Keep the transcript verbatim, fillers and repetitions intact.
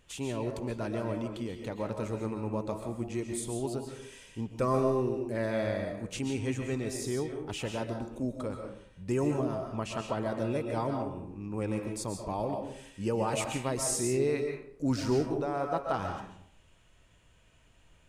Tinha outro medalhão ali que, que agora tá jogando no Botafogo, o Diego Souza. Então, é, o time rejuvenesceu. A chegada do Cuca deu uma, uma chacoalhada legal no, no elenco de São Paulo. E eu acho que vai ser o jogo da, da tarde.